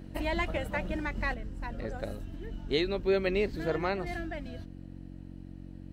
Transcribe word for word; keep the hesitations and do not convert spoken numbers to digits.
Y es la que está aquí en McAllen. Saludos. Y ellos no pudieron venir, sus no, hermanos. No pudieron venir.